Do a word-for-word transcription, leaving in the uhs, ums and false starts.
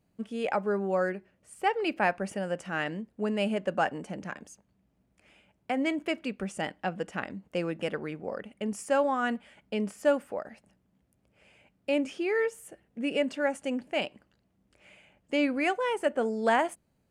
monkey a reward seventy-five percent of the time when they hit the button ten times. And then fifty percent of the time they would get a reward, and so on and so forth. And here's the interesting thing. They realized that the less